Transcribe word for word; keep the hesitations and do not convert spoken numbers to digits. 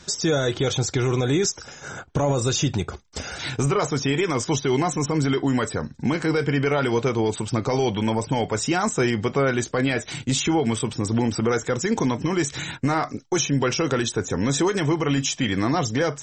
Керченский журналист, правозащитник. Здравствуйте, Ирина. Слушайте, у нас на самом деле уйма тем. Мы когда перебирали вот эту вот, собственно, колоду новостного пасьянса и пытались понять, из чего мы, собственно, будем собирать картинку, наткнулись на очень большое количество тем. Но сегодня выбрали четыре. На наш взгляд,